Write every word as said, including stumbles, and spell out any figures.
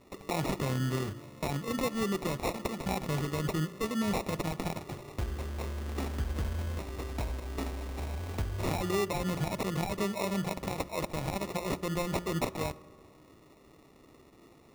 Vorstände. Ein Interview mit der Stadtratspräsidentin Irene Stetter-Papp. Hallo meine Herz und Haltung, euren Podcast aus der Herde-Korrespondenz und der